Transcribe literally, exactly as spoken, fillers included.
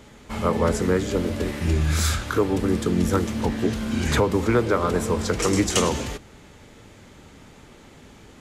라고 말씀을 해주셨는데 그 부분이 좀 인상 깊었고 저도 훈련장 안에서 진짜 경기처럼